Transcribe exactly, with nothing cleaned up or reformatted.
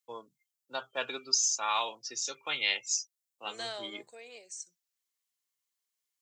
na Pedra do Sal, não sei se você conhece, lá no não, Rio. Não, não conheço.